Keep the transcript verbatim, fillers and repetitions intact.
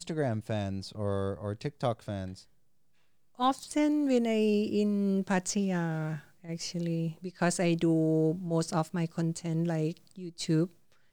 Instagram fans or, or TikTok fans? Often when I in Pattaya, actually, because I do most of my content like YouTube,